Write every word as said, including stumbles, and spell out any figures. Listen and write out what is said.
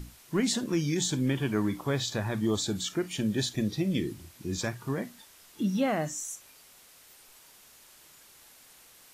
Recently you submitted a request to have your subscription discontinued. Is that correct? Yes.